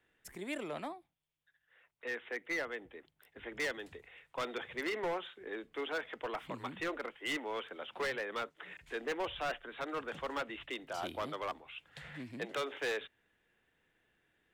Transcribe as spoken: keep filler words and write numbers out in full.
escribirlo, ¿no? Efectivamente, efectivamente. Cuando escribimos, eh, tú sabes que por la formación uh-huh. que recibimos en la escuela y demás, tendemos a expresarnos de forma distinta sí. a cuando hablamos. Uh-huh. Entonces,